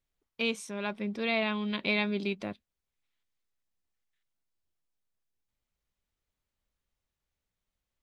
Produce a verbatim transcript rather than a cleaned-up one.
Eso, la pintura era una, era militar.